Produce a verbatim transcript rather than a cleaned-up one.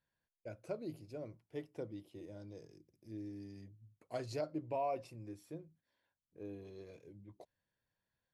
Ya tabii ki canım. Pek tabii ki. Yani e, acayip bir bağ içindesin. E,